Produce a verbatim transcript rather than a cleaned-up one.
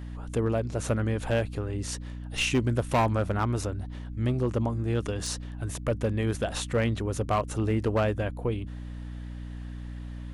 the relentless enemy of Hercules, assuming the form of an Amazon, mingled among the others and spread the news that a stranger was about to lead away their queen.